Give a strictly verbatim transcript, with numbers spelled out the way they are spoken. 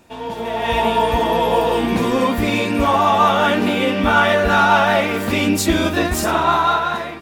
Oh, moving on in my life into the time.